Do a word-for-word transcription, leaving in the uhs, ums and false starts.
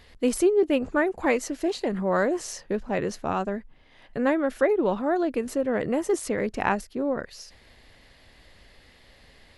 "They seem to think mine quite sufficient, Horace," replied his father, "and I am afraid will hardly consider it necessary to ask yours."